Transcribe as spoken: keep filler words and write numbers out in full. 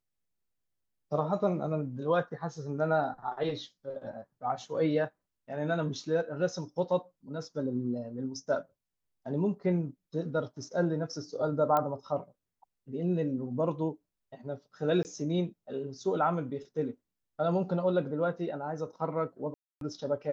صراحة أنا دلوقتي حاسس إن أنا عايش في في عشوائية. يعني إن أنا مش لا- راسم خطط مناسبة لل- للمستقبل. يعني ممكن تقدر تسألني نفس السؤال ده بعد ما أتخرج، لأن ال- برضه إحنا في خلال السنين سوق العمل بيختلف. أنا ممكن أقول لك دلوقتي أنا عايز أتخرج وأدرس شبكات.